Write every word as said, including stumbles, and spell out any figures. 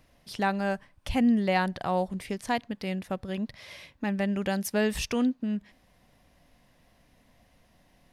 lange kennenlernt auch und viel Zeit mit denen verbringt. Ich meine, wenn du dann zwölf Stunden